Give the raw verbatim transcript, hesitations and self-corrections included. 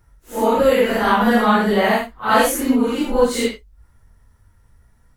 Photo எடுக்க தாமதமானதுல ice cream உருகி போச்சு.